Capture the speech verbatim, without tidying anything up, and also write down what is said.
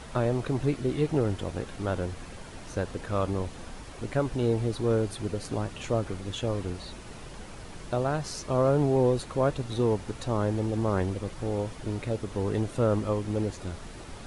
"I am completely ignorant of it, madam," said the cardinal, accompanying his words with a slight shrug of the shoulders. "Alas, our own wars quite absorb the time and the mind of a poor, incapable, infirm old minister.